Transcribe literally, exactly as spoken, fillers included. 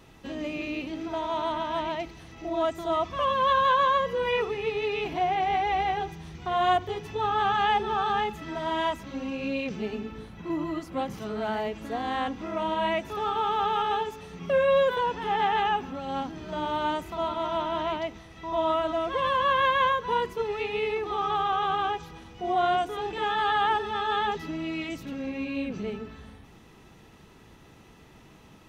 Light, what so proudly we hailed at the twilight's last gleaming, whose broad stripes and bright stars through the perilous fight o'er the ramparts we watched, was so gallantly streaming.